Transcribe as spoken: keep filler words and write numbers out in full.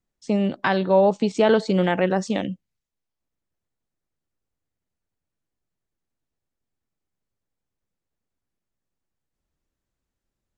sin algo oficial o sin una relación.